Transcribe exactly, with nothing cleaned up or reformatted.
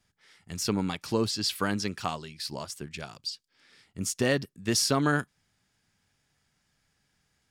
and some of my closest friends and colleagues lost their jobs. Instead, this summer,